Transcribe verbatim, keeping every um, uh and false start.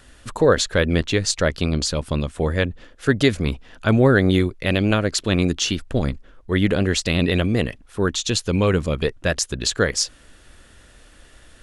"Of course," cried Mitya, striking himself on the forehead. "Forgive me. I'm worrying you, and am not explaining the chief point, or you'd understand in a minute, for it's just the motive of it that's the disgrace."